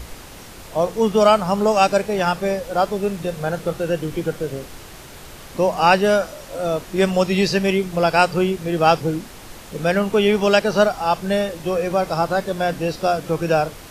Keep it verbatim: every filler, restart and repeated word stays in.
और उस दौरान हम लोग आकर के यहाँ पे रातों दिन मेहनत करते थे, ड्यूटी करते थे। तो आज पीएम मोदी जी से मेरी मुलाकात हुई, मेरी बात हुई, तो मैंने उनको ये भी बोला कि सर आपने जो एक बार कहा था कि मैं देश का चौकीदार